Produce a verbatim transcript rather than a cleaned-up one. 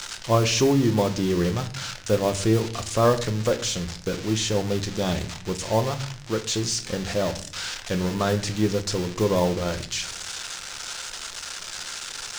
I assure you, my dear Emma, that I feel a thorough conviction that we shall meet again, with honour, riches, and health, and remain together till a good old age.